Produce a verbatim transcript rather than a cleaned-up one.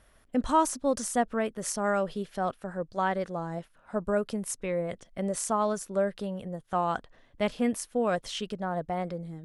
Impossible to separate the sorrow he felt for her blighted life, her broken spirit, and the solace lurking in the thought that henceforth she could not abandon him.